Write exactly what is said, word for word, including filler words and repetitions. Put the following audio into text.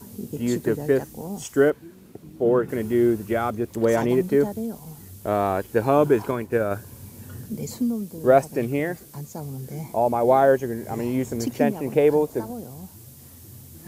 use the fifth strip, or it's going to do the job just the way I need it to. Uh, the hub is going to rest in here. All my wires are going to, I'm going to use some extension cables to